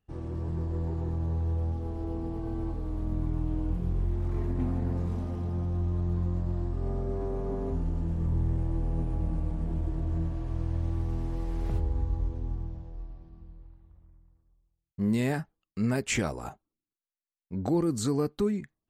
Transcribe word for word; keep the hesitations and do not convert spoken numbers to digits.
Не начало. Город Золотой